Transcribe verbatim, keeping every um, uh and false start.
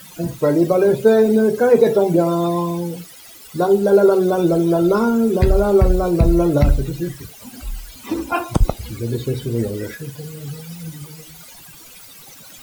On fallait pas le faire quand il était ton bien. La la la la la la la la la la la la la la la la. C'est tout de suite. Je vais laisser sourire la chute.